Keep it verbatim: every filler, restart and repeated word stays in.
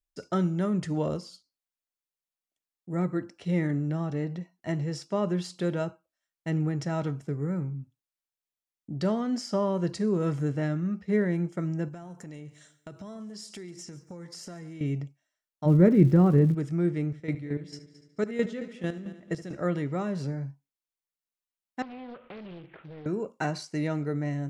unknown to us." Robert Cairn nodded, and his father stood up and went out of the room. Dawn saw the two of them peering from the balcony upon the streets of Port Said, already dotted with moving figures, for the Egyptian is an early riser. "Have you any clue?" asked the younger man.